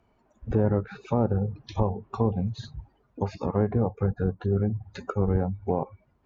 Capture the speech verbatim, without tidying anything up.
Their father, Paul Collins, was a radio operator during the Korean War.